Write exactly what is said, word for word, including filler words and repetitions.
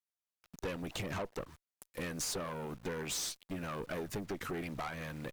then we can't help them. And so there's, you know, I think that creating buy-in